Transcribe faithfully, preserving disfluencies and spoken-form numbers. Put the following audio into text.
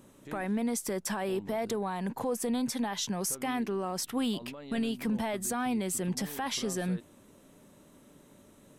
Prime Minister Tayyip Erdogan caused an international scandal last week when he compared Zionism to fascism.